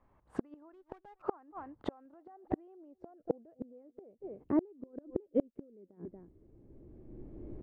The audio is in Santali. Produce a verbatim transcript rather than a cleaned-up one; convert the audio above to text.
ᱥᱨᱤᱦᱚᱨᱤᱠᱳᱴᱟ ᱠᱷᱚᱱ ᱪᱚᱱᱫᱨᱚᱡᱟᱱ ᱛᱷᱨᱤ ᱢᱤᱥᱚᱱ ᱩᱰᱟᱹᱜ ᱧᱮᱞᱛᱮ ᱟᱞᱮ ᱜᱚᱨᱚᱵᱽ ᱞᱮ ᱟᱹᱭᱠᱟᱹᱣ ᱞᱮᱫᱟ।